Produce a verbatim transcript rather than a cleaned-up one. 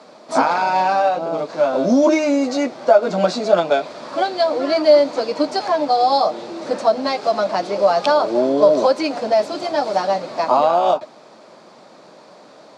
아, 그렇구나. 우리 집 닭은 정말 신선한가요? 그럼요. 우리는 저기 도축한 거 그 전날 거만 가지고 와서 뭐 거진 그날 소진하고 나가니까. 아.